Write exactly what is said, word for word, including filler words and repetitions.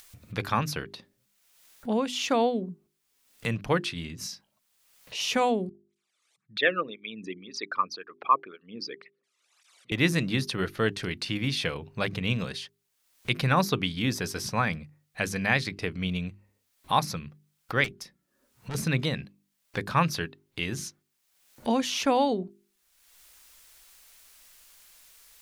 The concert. O show. In Portuguese, show generally means a music concert of popular music. It isn't used to refer to a T V show, like in English. It can also be used as a slang, as an adjective meaning awesome, great. Listen again. The concert is O show.